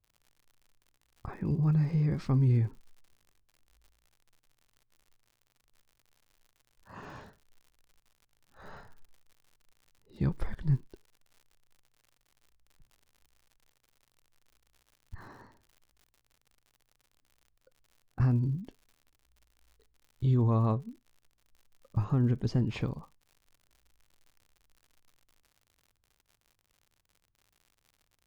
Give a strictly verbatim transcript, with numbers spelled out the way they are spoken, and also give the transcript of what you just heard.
I want to hear it from you. You're pregnant. And you are a hundred percent sure?